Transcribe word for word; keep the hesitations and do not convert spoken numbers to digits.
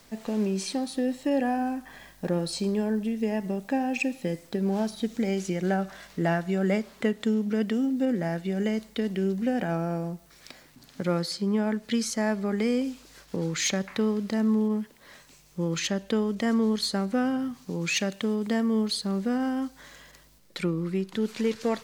La commission se fera, rossignol du verbe cage, faites-moi ce plaisir-là. La violette double-double, la violette doublera. Rossignol prit sa volée, au château d'amour. Au château d'amour s'en va, au château d'amour s'en va. Trouvez toutes les portes